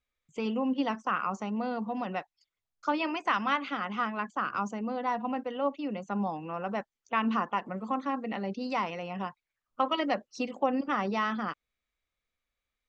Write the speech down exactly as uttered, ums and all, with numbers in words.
เซรุ่มที่รักษาอัลไซเมอร์ เพราะเหมือนแบบเขายังไม่สามารถหาทางรักษาอัลไซเมอร์ได้ เพราะมันเป็นโรคที่อยู่ในสมองเนาะ แล้วแบบการผ่าตัดมันก็ค่อนข้างเป็นอะไรที่ใหญ่ อะไรเงี้ยค่ะ เขาก็เลยแบบคิดค้นหายาหา